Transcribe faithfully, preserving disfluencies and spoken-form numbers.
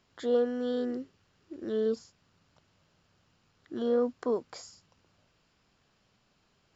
Gemini's new books.